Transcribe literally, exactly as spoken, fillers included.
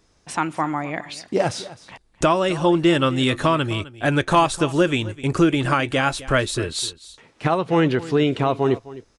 on four more years. Yes. Dale honed in on the economy and the cost of living, including high gas prices. Californians are fleeing California